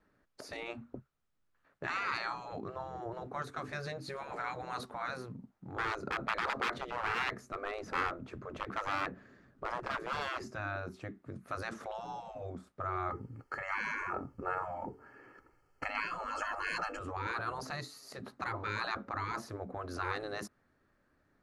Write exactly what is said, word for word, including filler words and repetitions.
sim. É, eu, no, no curso que eu fiz, a gente desenvolveu algumas coisas, mas a pegar a parte de U X também, sabe? Tipo, tinha que fazer umas entrevistas, tinha que fazer flows pra criar, né, o- criar uma jornada de usuário. Eu não sei se tu trabalha próximo com o design nesse.